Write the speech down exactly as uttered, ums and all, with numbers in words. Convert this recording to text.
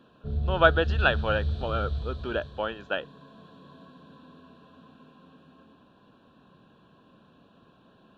No, but imagine like for like for uh, to that point, it's like